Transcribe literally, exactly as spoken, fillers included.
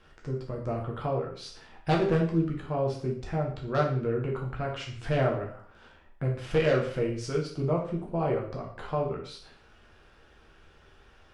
with my darker colors, evidently because they tend to render the complexion fairer, and fair faces do not require dark colors.